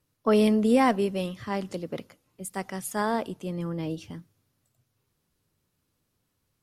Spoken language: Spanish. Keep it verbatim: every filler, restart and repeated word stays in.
Hoy en día vive en Heidelberg, está casada y tiene una hija.